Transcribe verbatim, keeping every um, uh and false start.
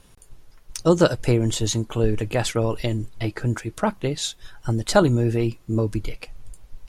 Other appearances include a guest role in "A Country Practice" and the telemovie "Moby Dick".